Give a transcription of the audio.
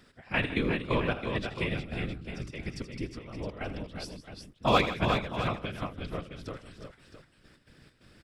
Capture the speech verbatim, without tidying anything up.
How do you go about educating them to take it to a deeper level rather than just, oh, I get it, oh, I get it, oh, I get it, oh, I get it, oh, I get it, oh, I get it.